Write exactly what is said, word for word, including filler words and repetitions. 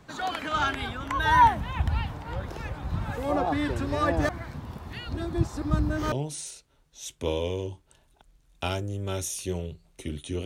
Shot, Kalani, you're mad. On a beer to lie down. Sport, animation culturelle.